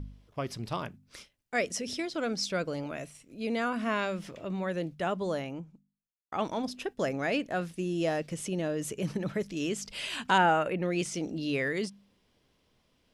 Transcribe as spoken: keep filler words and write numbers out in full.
quite some time. All right, so here's what I'm struggling with. You now have a more than doubling, almost tripling, right, of the uh, casinos in the Northeast uh, in recent years.